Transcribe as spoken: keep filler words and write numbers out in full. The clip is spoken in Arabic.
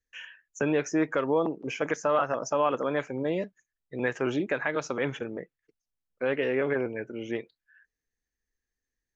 ثاني اكسيد الكربون مش فاكر سبعة سبعة ولا ثمانية في المية. النيتروجين كان حاجه وسبعين في المية. فاكر الاجابه كانت النيتروجين.